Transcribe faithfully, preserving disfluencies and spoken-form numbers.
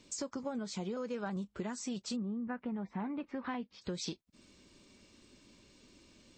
速後の車両ではにプラスいちにん掛けのさん列配置とし、